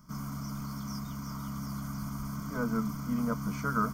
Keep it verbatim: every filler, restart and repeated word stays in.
You guys are eating up the sugar.